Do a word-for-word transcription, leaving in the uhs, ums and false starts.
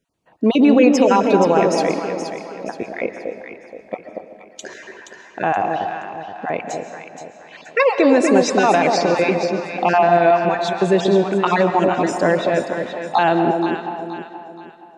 Maybe wait till after the live stream. That'd be great. Uh, right. I haven't given this much thought, actually, uh, which position I want on Starship. Um,